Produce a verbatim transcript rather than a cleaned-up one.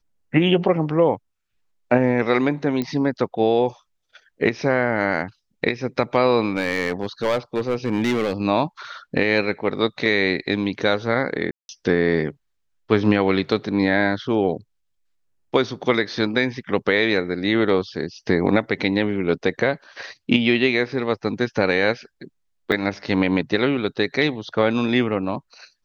Sí, yo por ejemplo, eh, realmente a mí sí me tocó esa, esa etapa donde buscabas cosas en libros, ¿no? Eh, recuerdo que en mi casa, este, pues mi abuelito tenía su, pues su colección de enciclopedias, de libros, este, una pequeña biblioteca, y yo llegué a hacer bastantes tareas en las que me metía a la biblioteca y buscaba en un libro, ¿no?